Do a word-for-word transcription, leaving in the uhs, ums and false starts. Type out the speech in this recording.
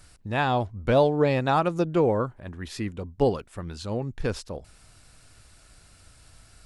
Now, Bell ran out of the door and received a bullet from his own pistol.